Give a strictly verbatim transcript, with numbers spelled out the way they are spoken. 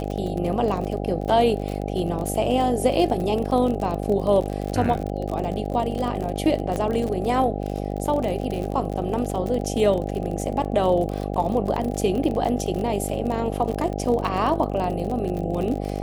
thì nếu mà làm theo kiểu Tây thì nó sẽ dễ và nhanh hơn và phù hợp cho mọi người gọi là đi qua đi lại, nói chuyện và giao lưu với nhau. Sau đấy thì đến khoảng tầm năm sáu giờ chiều thì mình sẽ bắt đầu có một bữa ăn chính. Thì bữa ăn chính này sẽ mang phong cách châu Á, hoặc là nếu mà mình muốn